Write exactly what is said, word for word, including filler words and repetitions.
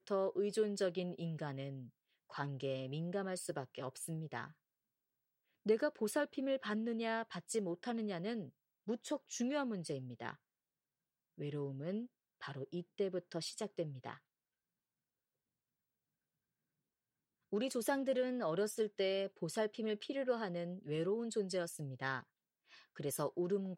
더 의존적인 인간은 관계에 민감할 수밖에 없습니다. 내가 보살핌을 받느냐 받지 못하느냐는 무척 중요한 문제입니다. 외로움은 바로 이때부터 시작됩니다. 우리 조상들은 어렸을 때 보살핌을 필요로 하는 외로운 존재였습니다. 그래서 울음과